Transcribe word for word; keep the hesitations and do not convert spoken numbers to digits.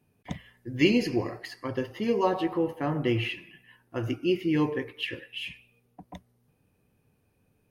These works are the theological foundation of the Ethiopic Church.